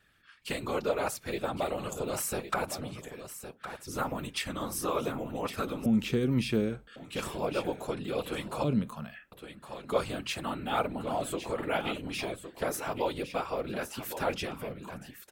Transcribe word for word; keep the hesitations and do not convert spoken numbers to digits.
که انگار داره از پیغمبران خدا سبقت میگیره. زمانی چنان ظالم و مرتد و منکر میشه که خالق و کلیات رو انکار میکنه. گاهی هم چنان نرم و نازک و رقیق میشه که از هوای بهار لطیفتر جلوه میکنه.